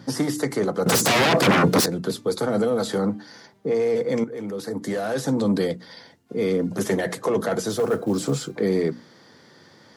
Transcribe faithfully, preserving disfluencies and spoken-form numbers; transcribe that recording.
Insiste que la plata estaba, pero pues en el presupuesto general de la nación, eh, en, en las entidades en donde eh, pues tenía que colocarse esos recursos, eh,